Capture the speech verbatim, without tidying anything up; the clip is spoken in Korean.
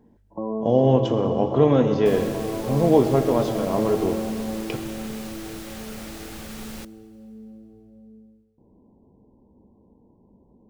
어, 좋아요. 어, 그러면 이제 방송국에서 활동하시면 아무래도